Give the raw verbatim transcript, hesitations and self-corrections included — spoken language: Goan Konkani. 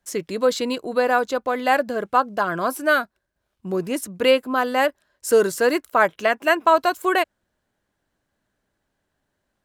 सिटी बशींनी उबें रावचें पडल्यार धरपाक दांडोच ना, मदींच ब्रेक मारल्यार सरसरीत फाटल्यांतल्यान पावतात फुडें.